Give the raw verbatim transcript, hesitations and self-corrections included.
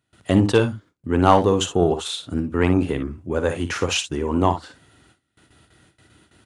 Enter Ronaldo's horse and bring him whether he trust thee or not.